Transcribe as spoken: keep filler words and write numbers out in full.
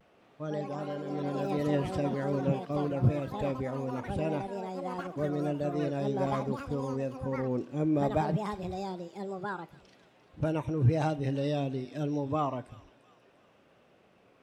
ولذلك من الذين يستمعون القول فيتبعون أحسنه ومن الذين إذا ذكروا يذكرون. أما بعد، في هذه الليالي المباركة فنحن في هذه الليالي المباركة